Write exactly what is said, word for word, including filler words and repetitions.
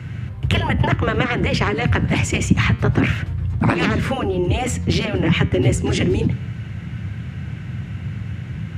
كلمة نقمة ما عندهاش علاقة بإحساسي حتى طرف. يعرفوني الناس، جاونا حتى ناس مجرمين